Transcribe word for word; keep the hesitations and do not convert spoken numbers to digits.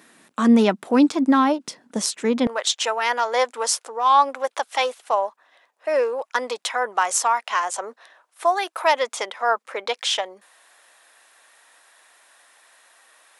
On the appointed night, the street in which Joanna lived was thronged with the faithful, who, undeterred by sarcasm, fully credited her prediction.